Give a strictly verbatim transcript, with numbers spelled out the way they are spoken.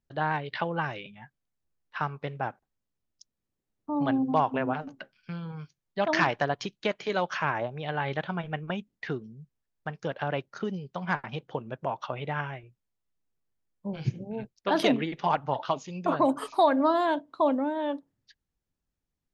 ได้เท่าไหร่อย่างเงี้ยทำเป็นแบบอ๋เหมือนบอกเลยอว่าอืมยอดต้องขายแต่ละทิกเก็ตที่เราขายอะมีอะไรแล้วทำไมมันไม่ถึงมันเกิดอะไรขึ้นต้องหาเหตุผลไปบอกเขาให้ได้ โอ้ อืโหมต้องเขีแล้วสิ่งยนรีพอร์ตบอกเขาสิ้นโอ้เดือน โหโหดมากโหดมาก